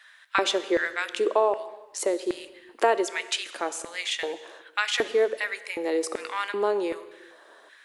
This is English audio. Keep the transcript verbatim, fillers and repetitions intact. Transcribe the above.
"I shall hear about you all," said he. "That is my chief consolation. I shall hear of everything that is going on among you.